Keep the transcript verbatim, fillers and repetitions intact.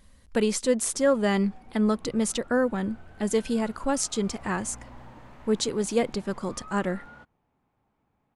But he stood still then and looked at Mister Irwin as if he had a question to ask, which it was yet difficult to utter.